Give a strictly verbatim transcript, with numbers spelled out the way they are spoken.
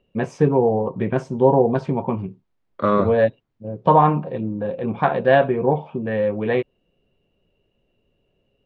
مثله بيمثل دوره ماثيو ماكونهي. اه. وطبعا ال- المحقق ده بيروح لولاية